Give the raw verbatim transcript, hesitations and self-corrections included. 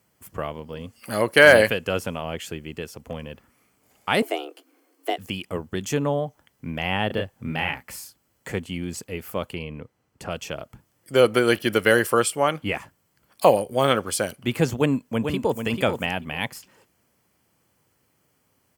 probably. Okay. And if it doesn't, I'll actually be disappointed. I think that the original Mad Max could use a fucking touch-up. The, the like the very first one? Yeah. Oh, one hundred percent. Because when, when, when people when think people of Mad Max,